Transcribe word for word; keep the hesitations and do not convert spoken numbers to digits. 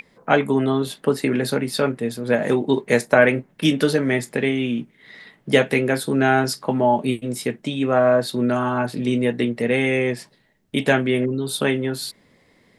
algunos posibles horizontes, o sea, u- u- estar en quinto semestre y ya tengas unas como iniciativas, unas líneas de interés y también unos sueños